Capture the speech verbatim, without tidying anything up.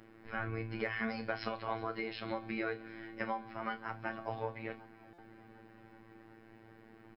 فرمایید دیگه همه بساط آماده شما بیاید امام فرمان اول آقا بیاد.